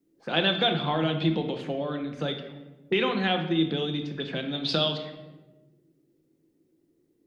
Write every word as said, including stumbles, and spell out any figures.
And I've gotten hard on people before, and it's like they don't have the ability to defend themselves.